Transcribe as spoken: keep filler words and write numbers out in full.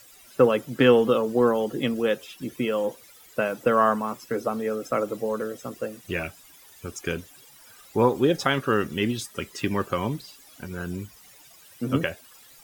to like build a world in which you feel that there are monsters on the other side of the border or something. Yeah, that's good. Well, we have time for maybe just like two more poems, and then mm-hmm. okay.